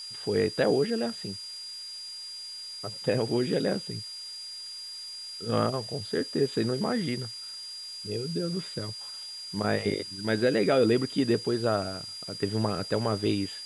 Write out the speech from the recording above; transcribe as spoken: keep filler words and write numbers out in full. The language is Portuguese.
Foi, até hoje ele é assim. Até hoje ele é assim. Não, com certeza, você não imagina. Meu Deus do céu. Mas, mas é legal, eu lembro que depois a, a- teve uma, até uma vez.